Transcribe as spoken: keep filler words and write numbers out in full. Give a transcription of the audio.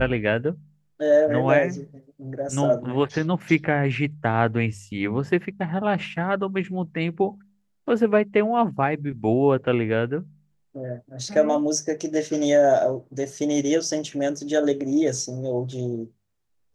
tá ligado? É Não é, verdade. não, Engraçado, né? você não fica agitado em si, você fica relaxado ao mesmo tempo, você vai ter uma vibe boa, tá ligado? É, acho que é uma música que definia, definiria o sentimento de alegria, assim, ou de